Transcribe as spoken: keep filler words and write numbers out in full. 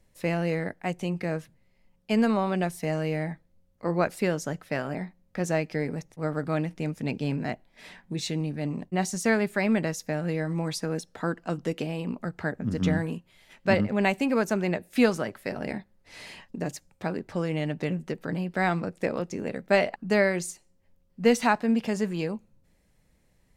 failure, I think of in the moment of failure, or what feels like failure, because I agree with where we're going with the Infinite Game, that we shouldn't even necessarily frame it as failure, more so as part of the game or part of mm-hmm. the journey. But mm-hmm. when I think about something that feels like failure, that's probably pulling in a bit of the Brene Brown book that we'll do later. But there's, this happened because of you.